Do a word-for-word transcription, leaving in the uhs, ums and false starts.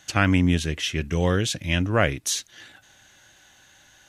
Timey music she adores and writes.